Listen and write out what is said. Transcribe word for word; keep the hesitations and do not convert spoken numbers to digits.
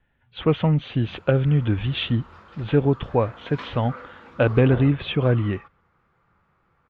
soixante-six avenue de Vichy, zéro trois, sept cents à Bellerive-sur-Allier